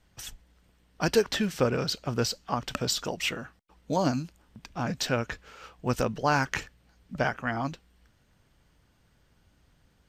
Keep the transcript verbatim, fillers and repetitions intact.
I took two photos of this octopus sculpture. One I took with a black background,